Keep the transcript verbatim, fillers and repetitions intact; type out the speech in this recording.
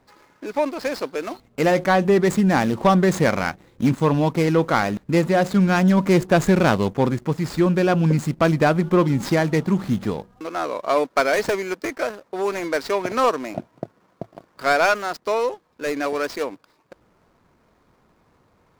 En el fondo es eso, pues, ¿no? El alcalde vecinal, Juan Becerra, informó que el local desde hace un año que está cerrado por disposición de la Municipalidad Provincial de Trujillo. Para esa biblioteca hubo una inversión enorme, jaranas, todo, la inauguración.